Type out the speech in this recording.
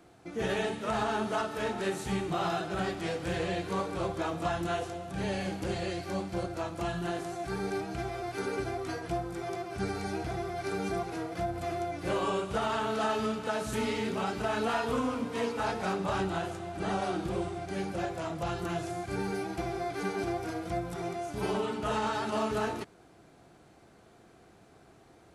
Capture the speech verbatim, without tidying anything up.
Και τριάντα πέντε σημάδρα και δέκοτο καμπάνας, και δέκοτο καμπάνας. Κι όταν λαλούν τα σήμαντρα, λαλούν και τα καμπάνας, λαλούν και τα καμπάνας. Σκούνταν όλα